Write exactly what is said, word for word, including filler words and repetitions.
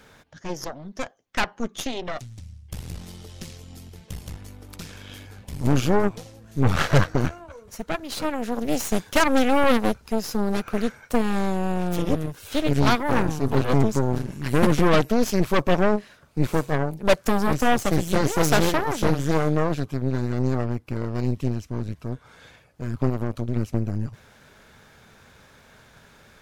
Présente Cappuccino. Bonjour. C'est pas Michel aujourd'hui, c'est Carmelo avec son acolyte euh, Philippe. Philippe. Philippe. Ah, c'est bonjour, bonjour à tous, une fois par an. Une fois par an. Bah, de temps en temps, ça fait du bien, ça, ça change. Ça faisait un an, j'étais venu l'année dernière avec euh, Valentine Esposito, euh, qu'on avait entendu la semaine dernière.